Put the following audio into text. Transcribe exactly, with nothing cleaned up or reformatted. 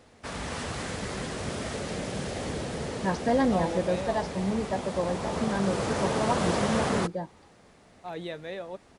Gaztelaniaz eta euskaraz komunikatzeko gaitasuna neurtzeko frogak diseinatu dira.